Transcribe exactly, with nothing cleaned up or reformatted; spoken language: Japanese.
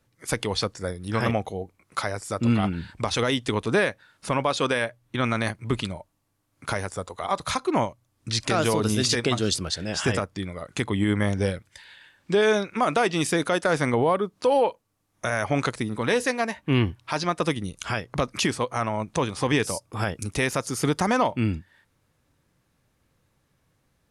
さっきおっしゃってたようにいろんなもんこう開発だとか、はい、場所がいいってことでその場所でいろんなね武器の開発だとかあと核の実験場にして、ね、実験場にしてましたね。してたっていうのが結構有名で、はい、でまあ第一次世界大戦が終わると、えー、本格的にこう冷戦がね、うん、始まった時に、はい、やっぱ旧ソあの当時のソビエトに偵察するための、はいうん